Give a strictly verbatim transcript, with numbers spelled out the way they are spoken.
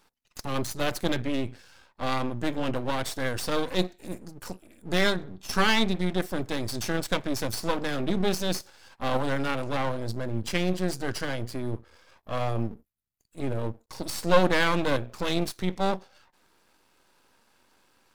Um, so that's going to be um, a big one to watch there. So it, it, they're trying to do different things. Insurance companies have slowed down new business uh, where they're not allowing as many changes. They're trying to, um, you know, cl- slow down the claims people.